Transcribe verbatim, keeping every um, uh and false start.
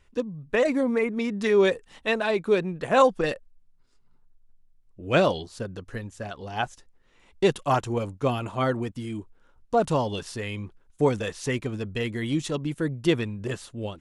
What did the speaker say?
The beggar made me do it, and I couldn't help it." "Well," said the prince at last, "it ought to have gone hard with you, but all the same, for the sake of the beggar you shall be forgiven this once."